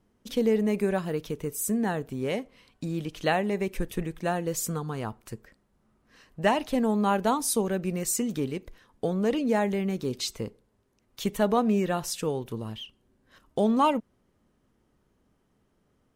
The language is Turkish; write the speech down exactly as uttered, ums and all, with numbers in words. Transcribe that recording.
ilkelerine göre hareket etsinler diye iyiliklerle ve kötülüklerle sınama yaptık. Derken onlardan sonra bir nesil gelip onların yerlerine geçti. Kitaba mirasçı oldular. Onlar